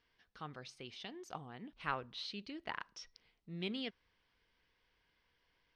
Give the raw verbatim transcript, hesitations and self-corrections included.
conversations on how did she do that. Many of